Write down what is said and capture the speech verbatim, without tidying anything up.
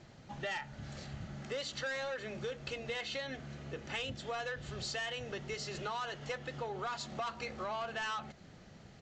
that. This trailer's in good condition. The paint's weathered from setting, but this is not a typical rust bucket rotted out